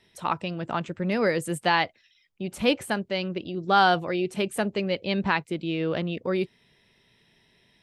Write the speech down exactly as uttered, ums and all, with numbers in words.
talking with entrepreneurs is that you take something that you love, or you take something that impacted you, and you, or you